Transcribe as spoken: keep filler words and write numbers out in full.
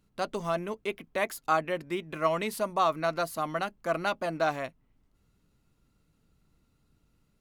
ਤਾਂ ਤੁਹਾਨੂੰ ਇੱਕ ਟੈਕਸ ਆਡਿਟ ਦੀ ਡਰਾਉਣੀ ਸੰਭਾਵਨਾ ਦਾ ਸਾਹਮਣਾ ਕਰਨਾ ਪੈਂਦਾ ਹੈ।